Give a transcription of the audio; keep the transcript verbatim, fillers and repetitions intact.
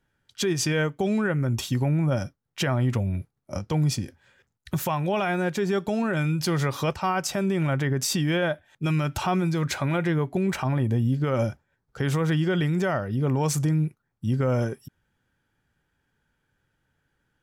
这些工人们提供的这样一种呃东西。反过来呢，这些工人就是和他签订了这个契约，那么他们就成了这个工厂里的一个，可以说是一个零件，一个螺丝钉，一个